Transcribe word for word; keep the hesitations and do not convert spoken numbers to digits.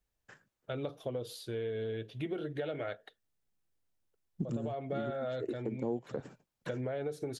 قال لك خلاص آه، تجيب الرجاله معاك. مم. فطبعا يجوا بقى يش- كان يشجعوك فعلا. كان معايا ناس من